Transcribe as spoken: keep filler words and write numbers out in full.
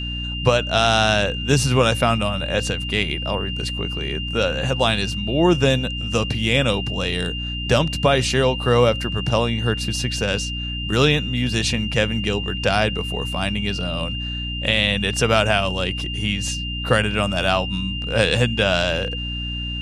But uh, this is what I found on S F Gate. I'll read this quickly. The headline is "More Than the Piano Player, Dumped by Sheryl Crow After Propelling Her to Success. Brilliant musician Kevin Gilbert died before finding his own." And it's about how like he's credited on that album, and uh